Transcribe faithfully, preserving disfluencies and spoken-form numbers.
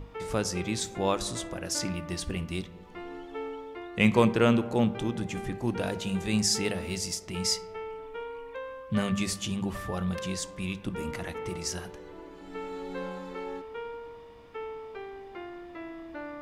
e fazer esforços para se lhe desprender, encontrando contudo dificuldade em vencer a resistência. Não distingo forma de espírito bem caracterizada.